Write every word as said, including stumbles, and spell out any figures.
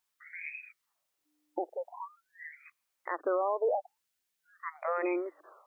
After all the efforts and burnings,